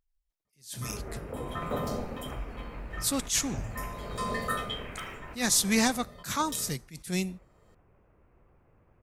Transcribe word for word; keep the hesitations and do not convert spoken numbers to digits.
is weak. So true. Yes, we have a conflict between